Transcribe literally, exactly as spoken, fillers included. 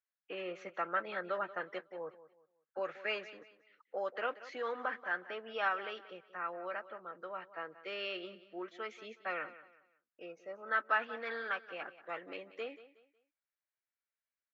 eh, se están manejando bastante por, por Facebook. Otra opción bastante viable y que está ahora tomando bastante impulso es Instagram. Esa es una página en la que actualmente